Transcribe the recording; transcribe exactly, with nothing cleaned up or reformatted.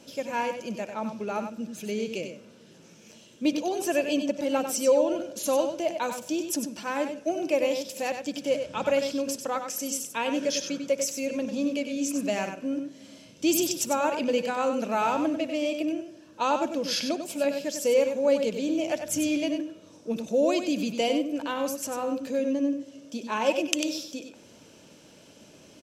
Sicherheit in der ambulanten Pflege. Mit unserer Interpellation sollte auf die zum Teil ungerechtfertigte Abrechnungspraxis einiger Spitex-Firmen hingewiesen werden, die sich zwar im legalen Rahmen bewegen, aber durch Schlupflöcher sehr hohe Gewinne erzielen und hohe Dividenden auszahlen können, die eigentlich die